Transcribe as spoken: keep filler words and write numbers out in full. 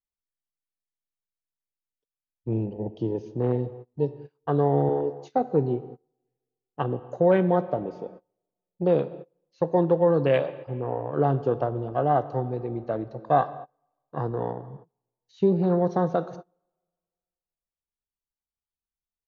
うん、大きいですね。で、あの、近くに、あの、公園もあったんですよ。で、そこんところで、あの、ランチを食べながら遠目で見たりとか、あの、周辺を散策